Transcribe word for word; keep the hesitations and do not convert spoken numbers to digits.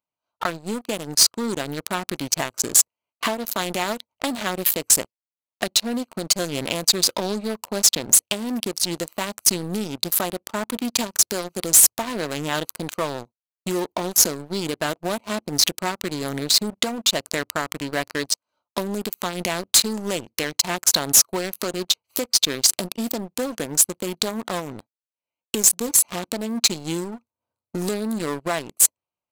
Are you getting screwed on your property taxes? How to find out and how to fix it. Attorney Quintillion answers all your questions and gives you the facts you need to fight a property tax bill that is spiraling out of control. You'll also read about what happens to property owners who don't check their property records, only to find out too late they're taxed on square footage, fixtures, and even buildings that they don't own. Is this happening to you? Learn your rights.